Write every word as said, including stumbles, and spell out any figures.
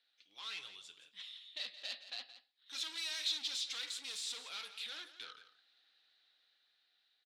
Line, Elizabeth. Because her reaction just strikes me as so out of character.